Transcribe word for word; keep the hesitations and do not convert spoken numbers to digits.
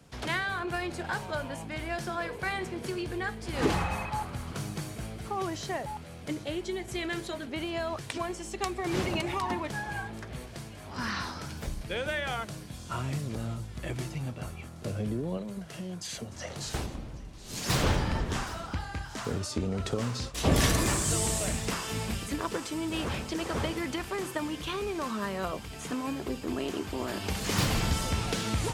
Now I'm going to upload this video so all your friends can see what you've been up to. Holy shit. An agent at C M M sold a video, wants us to come for a meeting in Hollywood. Wow. There they are. I love everything about you, but I do want to enhance some things. Ready to see new toys? It's an opportunity to make a bigger difference than we can in Ohio. It's the moment we've been waiting for.